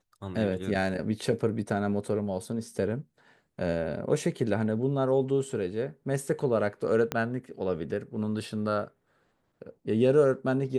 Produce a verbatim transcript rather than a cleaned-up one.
Evet Anlayabiliyorum. yani bir chopper bir tane motorum olsun isterim. Ee, o şekilde hani bunlar olduğu sürece meslek olarak da öğretmenlik olabilir. Bunun dışında ya yarı öğretmenlik